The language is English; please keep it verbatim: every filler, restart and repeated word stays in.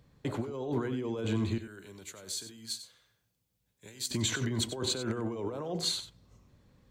Mike Will, radio legend here in the Tri-Cities. Hastings Tribune sports editor Will Reynolds.